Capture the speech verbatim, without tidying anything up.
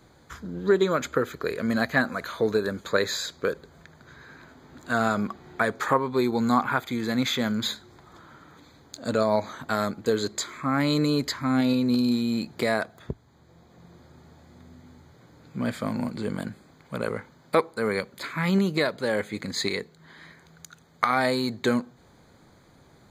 pretty much perfectly. I mean, I can't like hold it in place, but um, I probably will not have to use any shims at all. Um, there's a tiny, tiny gap. My phone won't zoom in. Whatever. Oh, there we go. Tiny gap there if you can see it. I don't